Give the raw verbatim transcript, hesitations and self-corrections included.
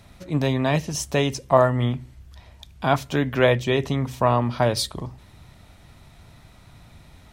In the United States Army after graduating from high school.